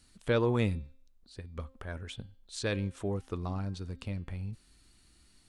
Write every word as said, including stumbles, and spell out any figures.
"Fellow in," said Buck Patterson, setting forth the lines of the campaign.